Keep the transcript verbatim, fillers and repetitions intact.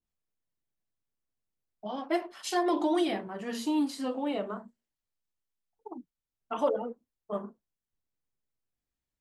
哦，哎，是他们公演吗？就是新一期的公演吗？然后，然后，嗯，